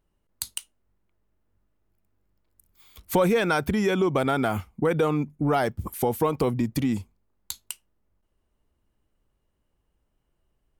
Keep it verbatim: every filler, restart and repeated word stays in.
For here na three yellow banana wey don ripe for front of the tree.